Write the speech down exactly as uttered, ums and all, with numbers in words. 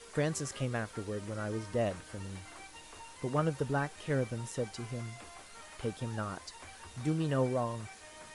Francis came afterward when I was dead for me. But one of the black cherubim said to him, "Take him not. Do me no wrong.